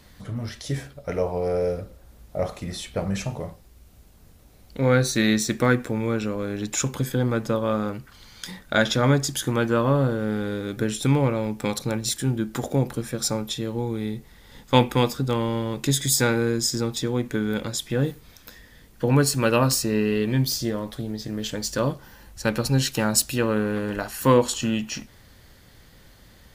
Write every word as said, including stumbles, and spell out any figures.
Vraiment, je kiffe, alors, euh, alors qu'il est super méchant, quoi. Ouais, c'est c'est pareil pour moi. Genre, euh, j'ai toujours préféré Madara à Hashirama, tu sais, parce que Madara, euh, bah justement, là, on peut entrer dans la discussion de pourquoi on préfère ces anti-héros et. Enfin, on peut entrer dans. Qu'est-ce que ça- ces anti-héros ils peuvent inspirer. Pour moi, c'est Madara, c'est. Même si, entre guillemets, c'est le méchant, et cetera. C'est un personnage qui inspire euh, la force. Tu, tu,